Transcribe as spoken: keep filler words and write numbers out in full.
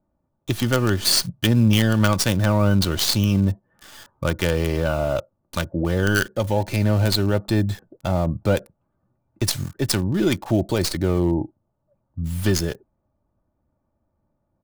if you've ever been near Mount Saint Helens or seen like a uh, like where a volcano has erupted, um, but it's it's a really cool place to go visit.